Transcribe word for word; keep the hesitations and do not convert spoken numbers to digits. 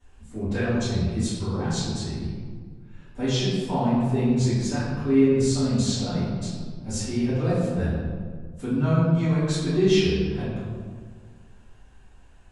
for doubting his veracity. They should find things exactly in the same state as he had left them, for no new expedition had